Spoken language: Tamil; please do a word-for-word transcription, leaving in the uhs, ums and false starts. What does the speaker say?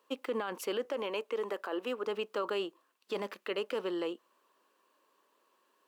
க்கு நான் செலுத்த நினைத்திருந்த கல்வி உதவித்தொகை எனக்கு கிடைக்கவில்லை.